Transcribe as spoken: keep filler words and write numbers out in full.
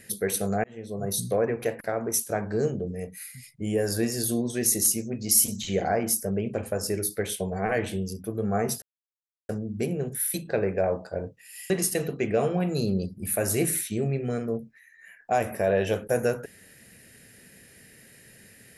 nos personagens ou na história, o que acaba estragando, né? E às vezes o uso excessivo de C G Is também para fazer os personagens e tudo mais também não fica legal, cara. Eles tentam pegar um anime e fazer filme, mano. Ai, cara, já tá,